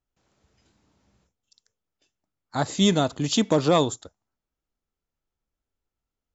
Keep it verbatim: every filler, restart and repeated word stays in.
афина отключи пожалуйста